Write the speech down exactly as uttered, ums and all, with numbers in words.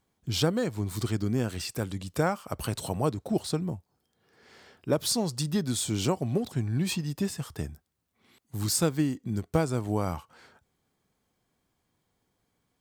Jamais vous ne voudrez donner un récital de guitare après trois mois de cours seulement. L'absence d'idées de ce genre montre une lucidité certaine. Vous savez ne pas avoir